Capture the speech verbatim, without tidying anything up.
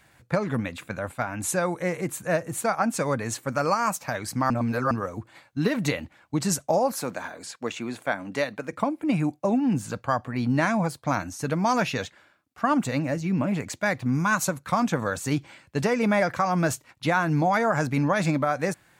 pilgrimage for their fans. So it's uh, it's and so it is for the last house Marilyn Monroe lived in, which is also the house where she was found dead. But the company who owns the property now has plans to demolish it, prompting, as you might expect, massive controversy. The Daily Mail columnist Jan Moyer has been writing about this.